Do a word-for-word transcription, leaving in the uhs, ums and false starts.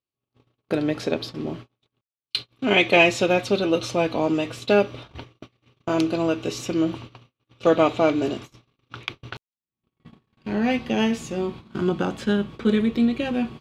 gonna mix it up some more. All right, guys, so that's what it looks like all mixed up. I'm gonna let this simmer for about five minutes. All right, guys, so I'm about to put everything together.